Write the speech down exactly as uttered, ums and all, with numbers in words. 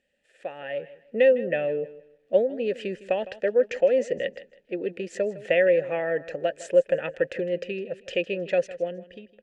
Fie, no, no, only if you thought there were toys in it, it would be so very hard to let slip an opportunity of taking just one peep.